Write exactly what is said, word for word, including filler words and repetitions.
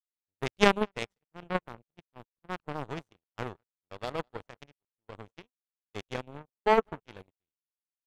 যেতিয়ালৈ টেক্স ৰিফাণ্ডৰ কামখিনি তৎক্ষণাত কৰা হৈছিল আৰু লগালগ পইচাখিনি পঠিওৱা হৈছিল, তেতিয়া মোৰ বৰ ফূৰ্তি লাগিছিল।